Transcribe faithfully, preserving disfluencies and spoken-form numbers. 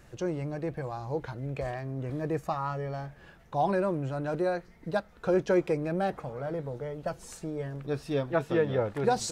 中意影嗰啲譬如話好近鏡，影一啲花啲咧，講你都唔信。有啲咧一佢最勁嘅 macro 咧，呢部機一 cm， 一 cm， 一 cm 一